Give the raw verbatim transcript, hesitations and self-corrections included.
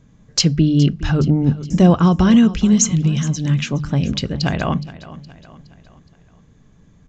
to be potent, though albino penis envy has an actual claim to the title.